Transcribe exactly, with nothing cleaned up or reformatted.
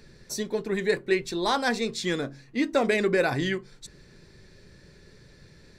assim contra o River Plate lá na Argentina e também no Beira-Rio.